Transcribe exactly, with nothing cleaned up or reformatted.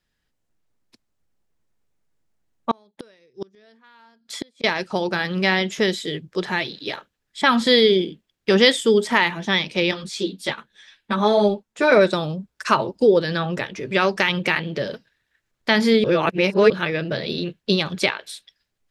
哦，对，我觉得它吃起来口感应该确实不太一样，像是有些蔬菜好像也可以用气炸，然后就有一种烤过的那种感觉，比较干干的，但是有啊，也会有它原本的营营养价值。